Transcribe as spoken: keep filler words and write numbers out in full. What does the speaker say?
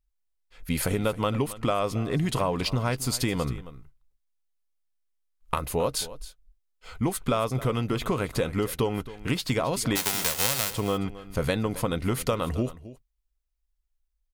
Wie verhindert man Luftblasen in hydraulischen Heizsystemen? Antwort: Luftblasen können durch korrekte Entlüftung, richtige Auslegung der Rohrleitungen, Verwendung von Entlüftern an Hoch